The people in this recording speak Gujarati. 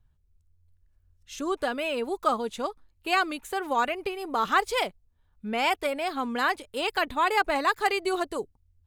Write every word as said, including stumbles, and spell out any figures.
શું તમે એવું કહો છો કે આ મિક્સર વોરંટીની બહાર છે? મેં તેને હમણાં જ એક અઠવાડિયા પહેલાં ખરીદ્યું હતું!